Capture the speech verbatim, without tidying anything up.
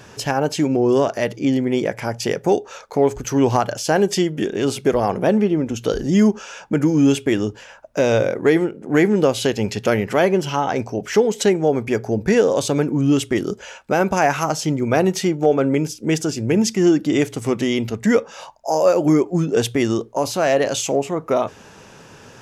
alternative måder at eliminere karakterer på. Call of Cthulhu har deres sanity, ellers bliver du ravne vanvittig, men du er stadig i live, men du er ude af spillet. Uh, Raven, Ravendorf setting til Dungeons and Dragons har en korruptionsting, hvor man bliver korrumperet, og så er man ude af spillet. Vampire har sin humanity, hvor man mister sin menneskehed, giver efter for det indre dyr, og ryger ud af spillet. Og så er det, at Sorcerer gør